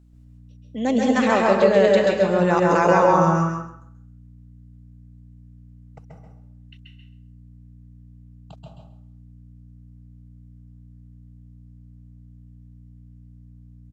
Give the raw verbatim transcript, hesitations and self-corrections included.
那你现在还有跟这个这个朋友聊来往吗？